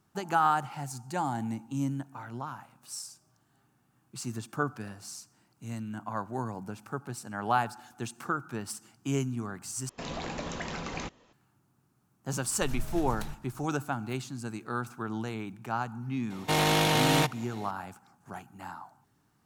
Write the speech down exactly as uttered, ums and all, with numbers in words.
that God has done in our lives. You see, there's purpose in our world. There's purpose in our lives. There's purpose in your existence. As I've said before, before the foundations of the earth were laid, God knew you'd be alive right now.